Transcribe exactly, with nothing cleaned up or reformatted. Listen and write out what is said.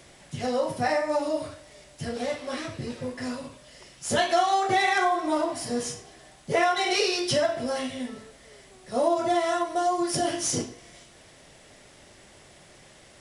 Tell Pharaoh to let my people go. Say, go down, Moses, down in Egypt land. Go down, Moses.